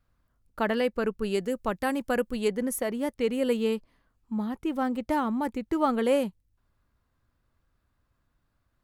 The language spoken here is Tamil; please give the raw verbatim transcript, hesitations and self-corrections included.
கடலைப் பருப்பு எது, பட்டாணி பருப்பு எதுன்னு சரியா தெரியலயே... மாத்தி வாங்கிட்டா அம்மா திட்டுவாங்களே...